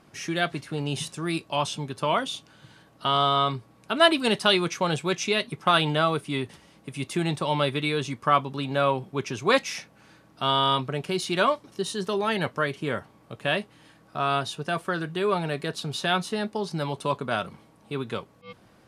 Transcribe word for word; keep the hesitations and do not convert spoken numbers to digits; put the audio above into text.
shootout between these three awesome guitars. Um, I'm not even going to tell you which one is which yet. You probably know if you if you tune into all my videos, you probably know which is which. Um, but in case you don't, this is the lineup right here. Okay. Uh, so without further ado, I'm going to get some sound samples and then we'll talk about them. Here we go.